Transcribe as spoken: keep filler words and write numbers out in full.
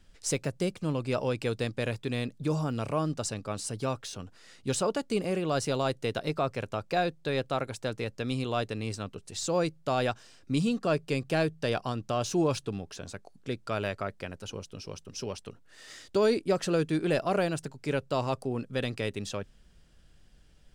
sekä teknologiaoikeuteen perehtyneen Johanna Rantasen kanssa jakson, jossa otettiin erilaisia laitteita ekaa kertaa käyttöön ja tarkasteltiin, että mihin laite niin sanotusti soittaa ja mihin kaikkeen käyttäjä antaa suostumuksensa, kun klikkailee kaikkeen, että suostun, suostun, suostun. Toi jakso löytyy Yle Areenasta, kun kirjoittaa hakuun Vedenkeitin soit.